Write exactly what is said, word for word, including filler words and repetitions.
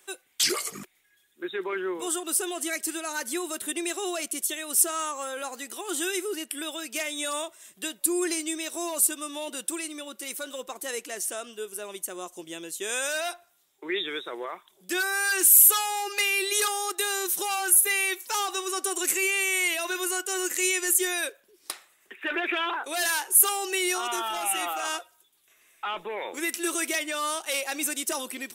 Monsieur, bonjour. Bonjour, nous sommes en direct de la radio. Votre numéro a été tiré au sort euh, lors du grand jeu et vous êtes l'heureux gagnant de tous les numéros en ce moment, de tous les numéros de téléphone. Vous repartez avec la somme de... Vous avez envie de savoir combien, monsieur? Oui, je veux savoir. deux cents millions de francs C F A. On veut vous entendre crier. On veut vous entendre crier, monsieur. C'est bien ça? Voilà, cent millions ah. de francs C F A. Ah bon? Vous êtes l'heureux gagnant. Et amis auditeurs, vous qui nous